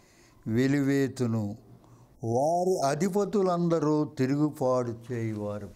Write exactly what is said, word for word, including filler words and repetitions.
వెలివేతును. వారి అధిపతులందరూ తిరుగుబాటు చేయువారు.